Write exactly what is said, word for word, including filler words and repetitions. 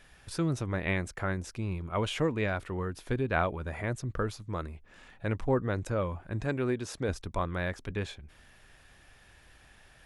Pursuance of my aunt's kind scheme, I was shortly afterwards fitted out with a handsome purse of money and a portmanteau, and tenderly dismissed upon my expedition.